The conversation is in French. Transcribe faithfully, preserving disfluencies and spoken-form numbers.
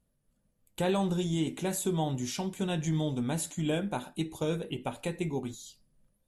Calendrier et classement du championnat du monde masculin par épreuves et par catégories.